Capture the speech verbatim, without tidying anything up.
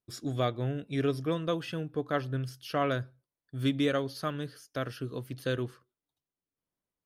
"Z uwagą i rozglądał się po każdym strzale; wybierał samych starszych oficerów."